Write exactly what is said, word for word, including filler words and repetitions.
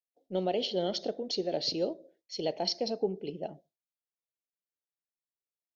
No mereix la nostra consideració si la tasca és acomplida.